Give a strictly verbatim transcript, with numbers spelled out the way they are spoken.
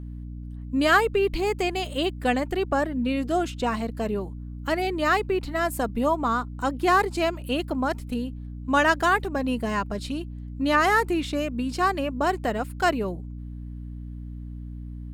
ન્યાયપીઠે તેને એક ગણતરી પર નિર્દોષ જાહેર કર્યો અને ન્યાયપીઠના સભ્યોમાં અગિયાર જેમ એક મતથી મડાગાંઠ બની ગયા પછી ન્યાયાધીશે બીજાને બરતરફ કર્યો.